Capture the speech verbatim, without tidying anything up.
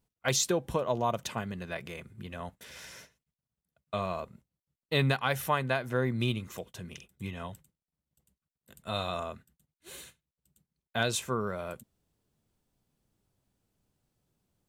I still put a lot of time into that game, you know. Um, and I find that very meaningful to me, you know. Uh, as for uh,